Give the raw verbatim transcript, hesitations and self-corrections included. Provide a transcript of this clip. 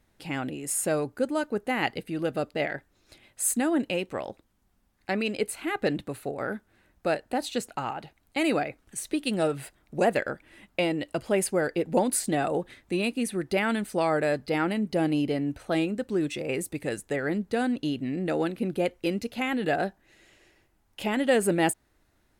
counties, so good luck with that if you live up there. Snow in April. I mean, it's happened before, but that's just odd. Anyway, speaking of weather and a place where it won't snow, the Yankees were down in Florida, down in Dunedin, playing the Blue Jays because they're in Dunedin. No one can get into Canada. Canada is a mess.